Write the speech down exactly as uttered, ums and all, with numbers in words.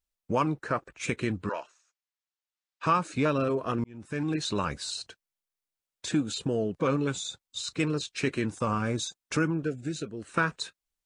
one cup chicken broth. Half yellow onion thinly sliced. two small boneless, skinless chicken thighs, trimmed of visible fat.